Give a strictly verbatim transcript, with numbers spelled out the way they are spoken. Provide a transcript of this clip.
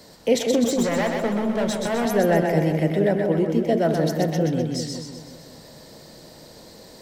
És considerat com un dels pares de la caricatura política dels Estats Units.